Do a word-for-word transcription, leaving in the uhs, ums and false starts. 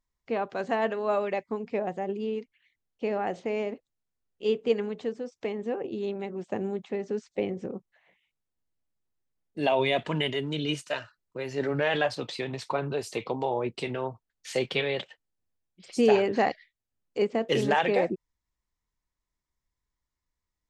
qué va a pasar o ahora con qué va a salir, qué va a hacer. Y tiene mucho suspenso y me gustan mucho de suspenso. La voy a poner en mi lista. Puede ser una de las opciones cuando esté como hoy que no sé qué ver. Sí, Está. esa, esa ¿Es tienes que ver. larga?